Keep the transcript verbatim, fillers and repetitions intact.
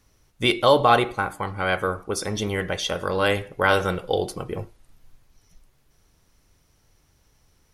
The L-body platform, however, was engineered by Chevrolet rather than Oldsmobile.